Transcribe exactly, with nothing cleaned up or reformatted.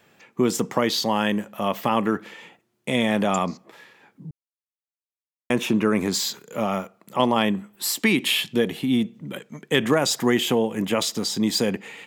who is the Priceline uh, founder, and um, mentioned during his uh, online speech that he addressed racial injustice, and he said,